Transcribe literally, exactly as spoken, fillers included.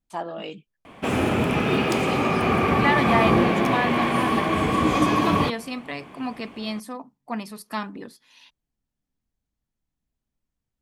pasado él. Claro, ya es mucho más normal. Eso es lo que yo siempre como que pienso con esos cambios.